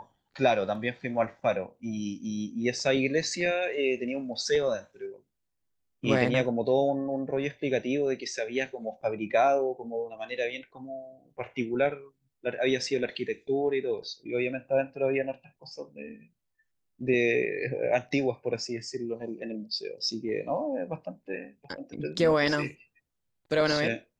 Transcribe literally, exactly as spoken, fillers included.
Claro, también fuimos al Faro. Y, y- y esa iglesia eh, tenía un museo dentro igual. Y tenía Bueno, como todo un, un rollo explicativo de que se había como fabricado como de una manera bien como particular, la- había sido la arquitectura y todo eso. Y obviamente adentro había hartas cosas de, de eh, antiguas, por así decirlo, en el, en el museo. Así que, no, es bastante, bastante qué entretenido. Pues bueno. sí, Pero bueno, sí.